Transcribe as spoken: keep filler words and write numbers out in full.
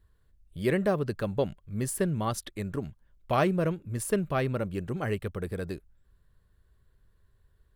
இரண்டாவது கம்பம் mizzen mast என்றும் பாய்மரம் மிஸ்ஸென் பாய்மரம் என்றும் அழைக்கப்படுகிறது.